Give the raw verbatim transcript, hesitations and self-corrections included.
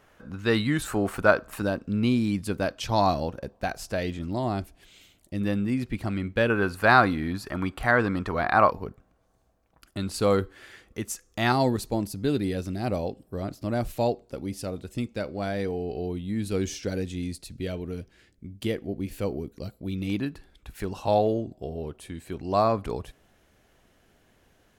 they're useful for that for that needs of that child at that stage in life, and then these become embedded as values, and we carry them into our adulthood. And so it's our responsibility as an adult, right? It's not our fault that we started to think that way or, or use those strategies to be able to get what we felt like we needed to feel whole or to feel loved or to